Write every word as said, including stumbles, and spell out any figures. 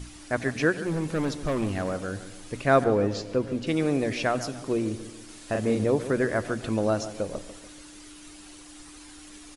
After jerking him from his pony, however, the cowboys, though continuing their shouts of glee, had made no further effort to molest Philip.